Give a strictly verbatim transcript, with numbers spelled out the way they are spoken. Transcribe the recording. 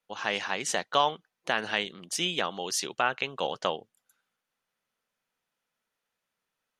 我係喺石崗，但係唔知有冇小巴經嗰度